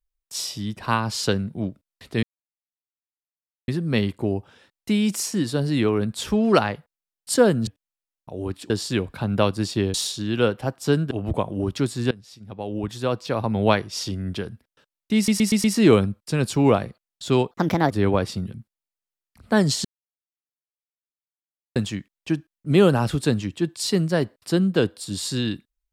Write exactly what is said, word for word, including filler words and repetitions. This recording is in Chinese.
其他生物，等于是美国第一次算是有人出来证，我觉得是有看到这些实了，他真的我不管，我就是任性，好不好？我就是要叫他们外星人。第一次是有人真的出来说他们看到这些外星人，但是证据就没有拿出证据，就现在真的只是